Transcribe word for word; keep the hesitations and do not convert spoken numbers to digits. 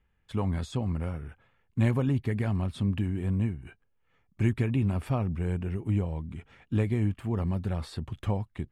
Långa somrar, när jag var lika gammal som du är nu, brukade dina farbröder och jag lägga ut våra madrasser på taket